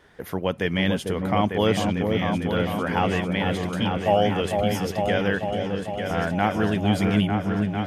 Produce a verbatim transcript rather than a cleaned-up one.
for what they managed to accomplish and they managed to, for how they managed to keep all those pieces together, uh, not really losing any really